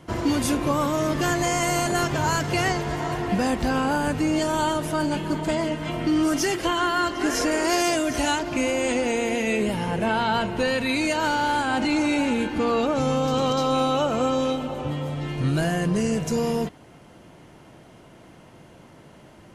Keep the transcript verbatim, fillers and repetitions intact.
मुझको गले लगा के बैठा दिया फलक पे, मुझे खाक से उठा के यारा तेरी यारी को मैंने तो